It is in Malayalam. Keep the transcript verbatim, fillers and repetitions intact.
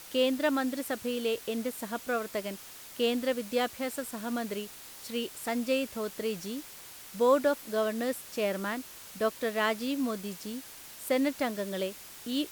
കേന്ദ്ര മന്ത്രിസഭയിലെ എന്റെ സഹപ്രവർത്തകൻ, കേന്ദ്ര വിദ്യാഭ്യാസ സഹമന്ത്രി Shri Sanjay Dhotre G, board of governor's chairman doctor Rajeev Modi G, senate അംഗങ്ങളെ, ഈ